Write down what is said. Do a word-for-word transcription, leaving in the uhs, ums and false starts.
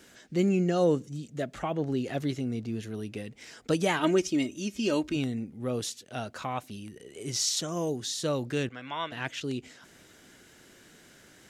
then you know that probably everything they do is really good. But yeah, I'm with you, man. Ethiopian roast uh, coffee is so, so good. My mom actually,